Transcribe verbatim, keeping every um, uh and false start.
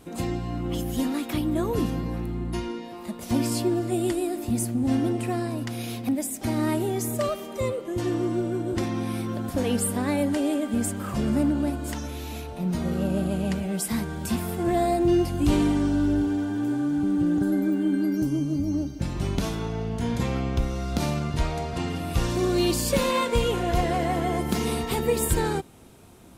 I feel like I know you. The place you live is warm and dry, and the sky is soft and blue. The place I live is cool and wet, and there's a different view. We share the earth every summer.